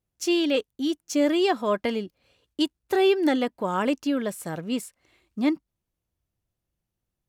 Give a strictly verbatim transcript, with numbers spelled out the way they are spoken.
കൊച്ചിയിലെ ഈ ചെറിയ ഹോട്ടലിൽ ഇത്രയും നല്ല ക്വാളിറ്റിയുള്ള സർവീസ് ഞാൻ